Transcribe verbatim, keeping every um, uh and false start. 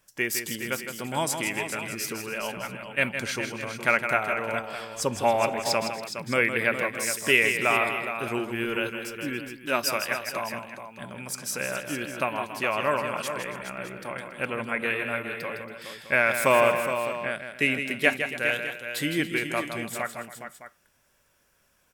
Det är skrivet, de har skrivit en historia om en, en person och en karaktär och, som har liksom möjlighet att spegla rovdjuret ut, alltså ettan, eller vad man ska säga, utan att göra de här speglingarna överhuvudtaget, eller de här grejerna överhuvudtaget. Eh, för eh, det är inte jättetydligt att hon faktiskt